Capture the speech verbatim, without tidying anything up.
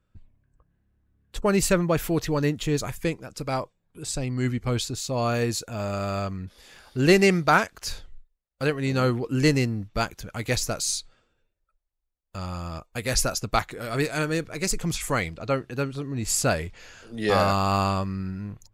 twenty-seven by forty-one inches. I think that's about the same movie poster size. Um, linen backed. I don't really know what linen backed. I guess that's. Uh, I guess that's the back. I mean, I mean, I guess it comes framed. I don't. It doesn't really say. Yeah. Um,